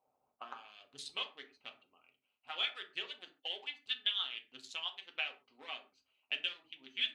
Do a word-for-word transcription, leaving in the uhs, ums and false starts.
Uh, the Smoke Rings come to mind. However, Dylan has always denied the song is about drugs, and though he was using